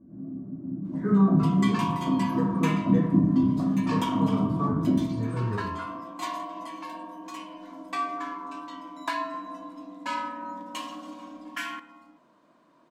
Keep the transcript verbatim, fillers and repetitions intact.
Que lundi, quatre-vingt-sept, quatre-vingt-cinq, zéro.